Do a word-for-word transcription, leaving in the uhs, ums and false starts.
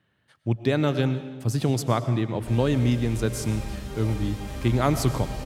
moderneren Versicherungsmakern eben auf neue Medien setzen, irgendwie gegen anzukommen.